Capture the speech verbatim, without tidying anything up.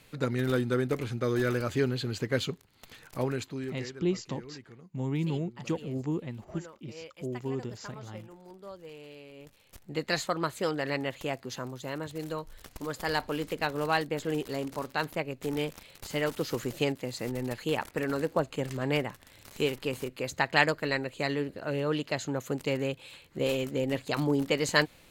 También el Ayuntamiento ha presentado ya alegaciones, en este caso, a un estudio As que play stops, eólico, ¿no? Mourinho jumped over and hoofed bueno, is eh, over claro the sideline. En un mundo de, de transformación de la energía que usamos y además viendo cómo está la política global, ves la importancia que tiene ser autosuficientes en energía, pero no de cualquier manera. Es decir, que, decir, que está claro que la energía eólica es una fuente de, de, de energía muy interesante.